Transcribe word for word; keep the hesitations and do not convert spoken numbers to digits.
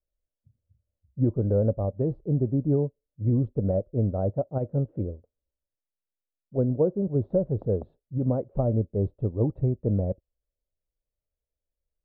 You can learn about this in the video Use the Map in Leica icon field. When working with surfaces, you might find it best to rotate the map